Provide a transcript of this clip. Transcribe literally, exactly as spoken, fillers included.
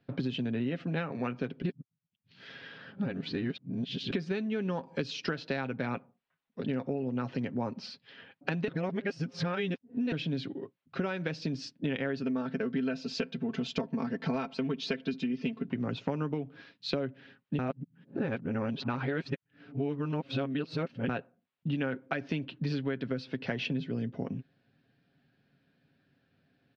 position in a year from now and one third because then you're not as stressed out about, you know, all or nothing at once. And then the question is, could I invest in, you know, areas of the market that would be less susceptible to a stock market collapse, and which sectors do you think would be most vulnerable? So, uh, you know, I think this is where diversification is really important.